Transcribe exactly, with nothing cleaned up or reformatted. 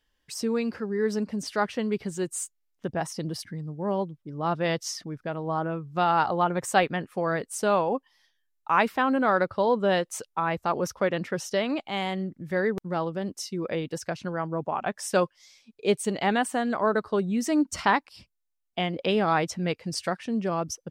pursuing careers in construction because it's the best industry in the world. We love it. We've got a lot of uh, a lot of excitement for it. So I found an article that I thought was quite interesting and very relevant to a discussion around robotics. So it's an M S N article using tech and A I to make construction jobs